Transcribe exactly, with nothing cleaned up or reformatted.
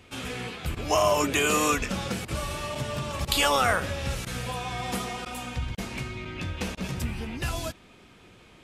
Whoa, dude! Killer!